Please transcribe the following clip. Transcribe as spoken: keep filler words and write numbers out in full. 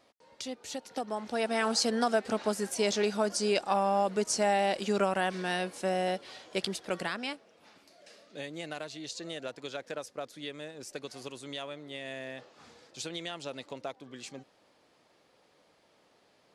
Czy przed Tobą pojawiają się nowe propozycje, jeżeli chodzi o bycie jurorem w jakimś programie? Nie, na razie jeszcze nie, dlatego że jak teraz pracujemy, z tego co zrozumiałem, nie, zresztą nie miałem żadnych kontaktów, byliśmy